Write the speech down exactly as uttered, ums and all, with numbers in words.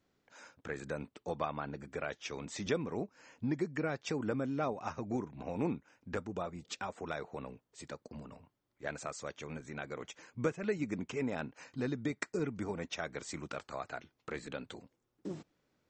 ፕሬዚደንት ኦባማ ንግግራቸውን ሲጀምሩ ንግግራቸው ለመላው አህጉር መሆኑን ደቡባዊ ጫፉ ላይ ሆነው ሲጠቁሙ ነው ያነሳሷቸው። እነዚህ ነገሮች በተለይ ግን ኬንያን ለልቤ ቅርብ የሆነች ሀገር ሲሉ ጠርተዋታል ፕሬዚደንቱ።